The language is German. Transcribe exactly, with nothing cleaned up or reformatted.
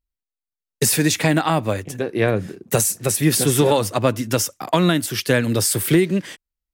ist für dich keine Arbeit. Da, ja, das, das wirfst das, du so ja. raus. Aber die, das online zu stellen, um das zu pflegen,